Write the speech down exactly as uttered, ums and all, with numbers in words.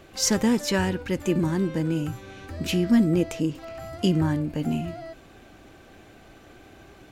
सदाचार प्रतिमान बने, जीवन निधि ईमान बने।